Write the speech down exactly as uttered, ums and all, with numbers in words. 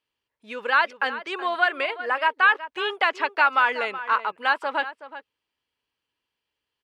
युवराज अंतिम ओवर में लगातार तीन टा छक्का मारलनि आ अपना सभक